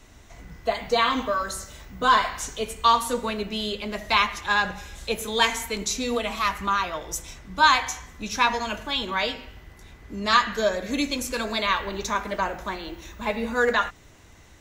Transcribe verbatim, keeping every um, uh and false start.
that downburst, but it's also going to be in the fact of it's less than two and a half miles. But you travel on a plane, right? Not good. Who do you think is going to win out when you're talking about a plane? Have you heard about